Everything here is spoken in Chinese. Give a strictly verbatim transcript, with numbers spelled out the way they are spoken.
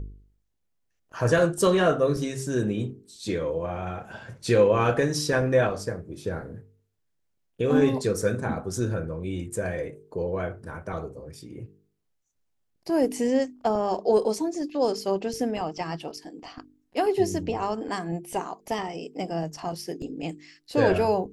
好像重要的东西是你酒啊，酒啊跟香料像不像？因为哦，九层塔不是很容易在国外拿到的东西。对，其实呃，我我上次做的时候就是没有加九层塔，因为就是比嗯，较难找在那个超市里面，所以我对啊。就